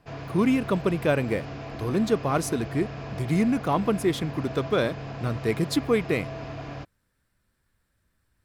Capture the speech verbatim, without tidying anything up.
Courier கம்பெனிகாரங்க தொலைஞ்ச பார்சலுக்கு திடீர்னு compensation குடுத்தப்ப நான் திகைச்சு போயிட்டேன்.